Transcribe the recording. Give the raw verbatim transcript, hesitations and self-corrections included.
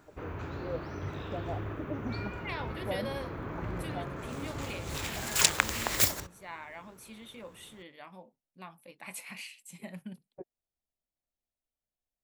对啊，我就觉得就是平时又不联系一下，然后其实是有事，然后浪费大家时间。